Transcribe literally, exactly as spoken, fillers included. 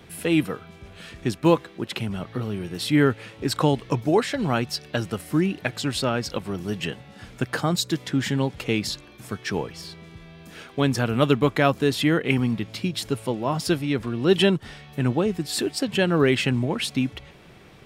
favor. His book, which came out earlier this year, is called Abortion Rights as the Free Exercise of Religion: The Constitutional Case for Choice. Wen's had another book out this year aiming to teach the philosophy of religion in a way that suits a generation more steeped